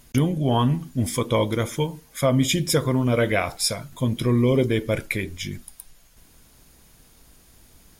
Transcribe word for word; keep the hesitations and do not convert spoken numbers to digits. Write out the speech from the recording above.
Jung-won, un fotografo, fa amicizia con una ragazza, controllore dei parcheggi.